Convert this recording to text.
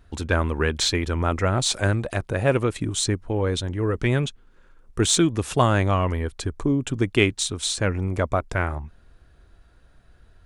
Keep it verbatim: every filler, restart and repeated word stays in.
down the Red Sea to Madras, and, at the head of a few sepoys and Europeans, pursued the flying army of Tipu to the gates of Seringapatam.